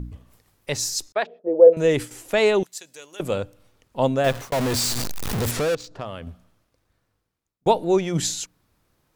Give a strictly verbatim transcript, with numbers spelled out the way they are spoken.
especially when they fail to deliver on their promise the first time? What will you